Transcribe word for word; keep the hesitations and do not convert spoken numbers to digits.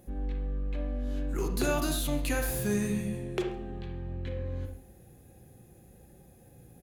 L'odeur de son café.